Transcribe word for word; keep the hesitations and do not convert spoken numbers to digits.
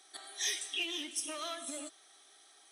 Give it to you.